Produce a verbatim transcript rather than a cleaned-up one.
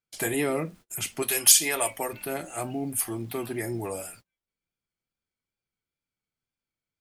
A l'exterior es potencia la porta amb un frontó triangular.